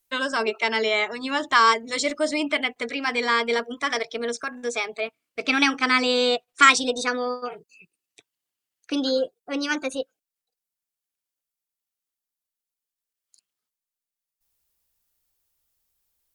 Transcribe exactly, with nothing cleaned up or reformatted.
Non lo so che canale è, ogni volta lo cerco su internet prima della, della puntata perché me lo scordo sempre, perché non è un canale facile, diciamo, quindi ogni volta sì.